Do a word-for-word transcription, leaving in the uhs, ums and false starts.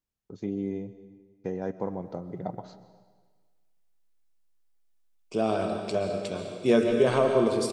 Sí, que hay por montón, digamos. Claro, claro, claro. ¿Y has viajado por los